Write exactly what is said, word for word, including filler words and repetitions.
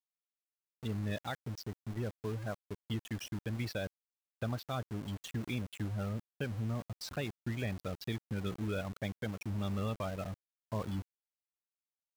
En uh, aktindsigt, som vi har fået her på fireogtyve syv, den viser, at Danmarks Radio i tyve enogtyve havde fem hundrede og tre freelancere tilknyttet ud af omkring to tusind fem hundrede medarbejdere, og i